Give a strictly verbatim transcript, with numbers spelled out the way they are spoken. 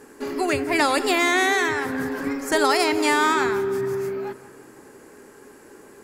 Có quyền thay đổi nha. Xin lỗi em nha.